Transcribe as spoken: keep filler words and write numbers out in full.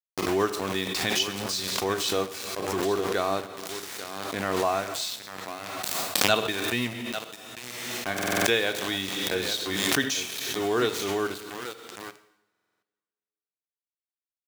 the words, one of the intentions, of course, of, of the Word of God in our lives. And that'll be the theme. And today, as we as we preach the Word, as the Word is